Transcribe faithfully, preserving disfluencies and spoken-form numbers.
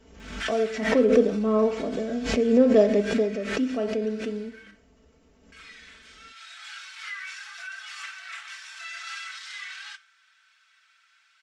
or the charcoal they put the mouth or the, the you know the, the, the, the teeth whitening thing.